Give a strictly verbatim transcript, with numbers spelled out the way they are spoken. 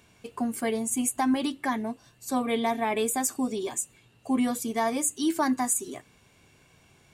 Conferencista americano sobre las rarezas judías, curiosidades y fantasías.